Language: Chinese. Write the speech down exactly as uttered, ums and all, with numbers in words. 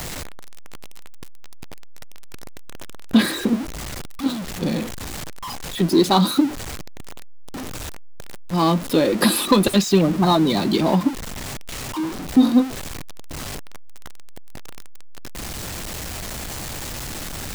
对，去街上。啊，对，刚刚我在新闻看到你啊，以后。